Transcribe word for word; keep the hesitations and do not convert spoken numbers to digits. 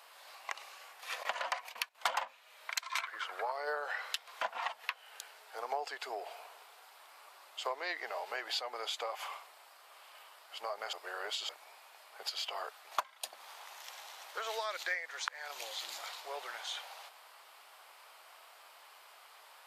piece of wire, and a multi-tool. So maybe, you know, maybe some of this stuff is not necessary. It's just, it's a start. There's a lot of dangerous animals in the wilderness.